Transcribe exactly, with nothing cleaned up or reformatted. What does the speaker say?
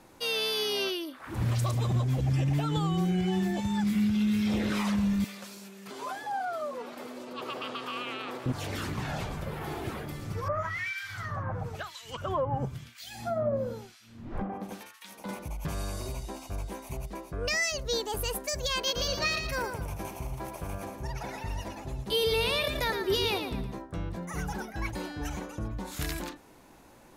Hello! Hello! No olvides estudiar en el barco. Y leer también.